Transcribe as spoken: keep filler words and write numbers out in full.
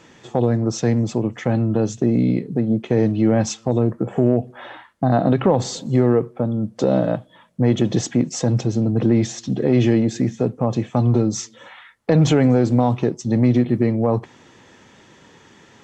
following the same sort of trend as the, the U K and U S followed before. Uh, and across Europe and uh, major dispute centers in the Middle East and Asia, you see third-party funders entering those markets and immediately being welcomed